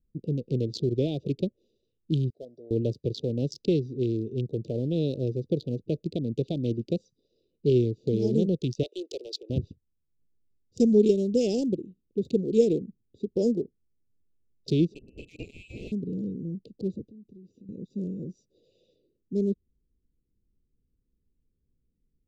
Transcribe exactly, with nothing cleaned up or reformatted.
en, en el sur de África, y cuando las personas que eh, encontraron a, a esas personas prácticamente famélicas, eh, fue una Claro, noticia internacional. se murieron de hambre, los que murieron, supongo. Sí, Hambre, ay, no, qué cosa tan triste. O sea, es- bueno,